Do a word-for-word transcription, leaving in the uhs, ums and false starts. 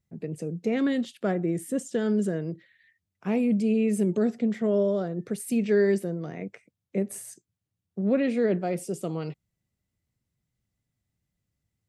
I've been so damaged by these systems and I U Ds and birth control and procedures. And like, it's, what is your advice to someone